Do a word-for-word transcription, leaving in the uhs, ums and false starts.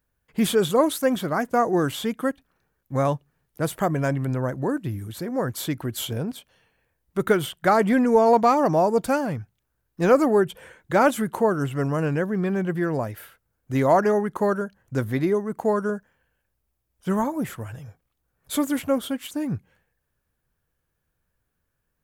He says, those things that I thought were a secret, well, that's probably not even the right word to use. They weren't secret sins because, God, you knew all about them all the time. In other words, God's recorder has been running every minute of your life. The audio recorder, the video recorder, they're always running. So there's no such thing.